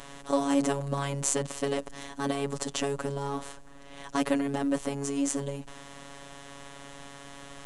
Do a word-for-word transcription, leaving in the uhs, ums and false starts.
"Oh, I don't mind," said Philip, unable to choke a laugh. "I can remember things easily."